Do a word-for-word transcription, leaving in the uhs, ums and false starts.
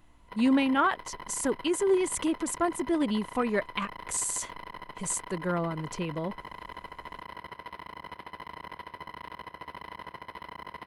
You may not so easily escape responsibility for your acts, hissed the girl on the table.